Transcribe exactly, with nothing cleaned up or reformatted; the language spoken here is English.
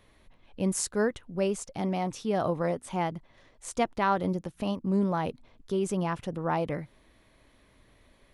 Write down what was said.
in skirt, waist, and mantilla over its head, stepped out into the faint moonlight, gazing after the rider.